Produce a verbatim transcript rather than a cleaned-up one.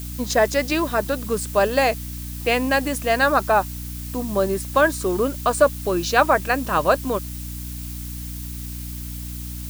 मनशाचे जीव हातूंत घुस्पल्ले तेन्ना दिसलें ना म्हाका तूं मनीसपण सोडून असो पयशां फाटल्यान धांवत म्हूण.